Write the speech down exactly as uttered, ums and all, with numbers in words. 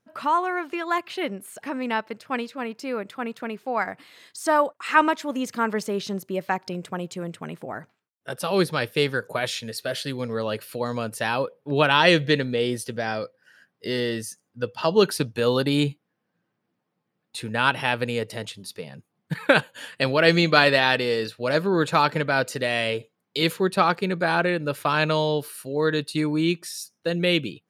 caller of the elections coming up in twenty twenty-two and twenty twenty-four. So how much will these conversations be affecting twenty-two and twenty-four? That's always my favorite question, especially when we're like four months out. What I have been amazed about is the public's ability to not have any attention span. And what I mean by that is whatever we're talking about today, if we're talking about it in the final four to two weeks, then maybe.